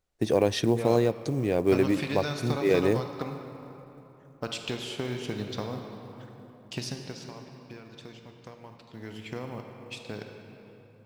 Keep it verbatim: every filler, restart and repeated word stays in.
Hiç araştırma falan Ya yaptın mı ya? ben o Böyle bir freelance baktın mı taraflara yani? baktım. Açıkçası şöyle söyleyeyim sana. Kesinlikle sabit bir yerde çalışmak daha mantıklı gözüküyor ama işte